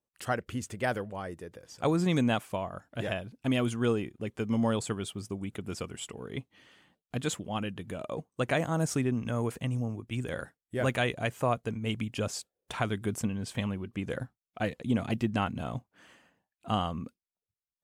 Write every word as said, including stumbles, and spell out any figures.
try to piece together why he did this. I wasn't even that far ahead. Yeah. I mean, I was really, like, the memorial service was the week of this other story. I just wanted to go. Like, I honestly didn't know if anyone would be there. Yeah. Like, I, I thought that maybe just Tyler Goodson and his family would be there. I, you know, I did not know. Um,